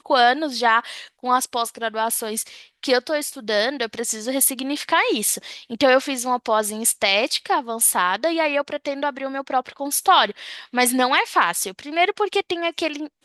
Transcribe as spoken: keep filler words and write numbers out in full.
cinco anos já com as pós-graduações que eu estou estudando, eu preciso ressignificar isso. Então, eu fiz uma pós em estética avançada e aí eu pretendo abrir o meu próprio consultório. Mas não é fácil. Primeiro, porque tem aquele